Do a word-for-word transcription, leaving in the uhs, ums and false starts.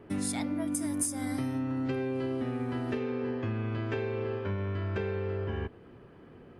ฉันรักเธอจัง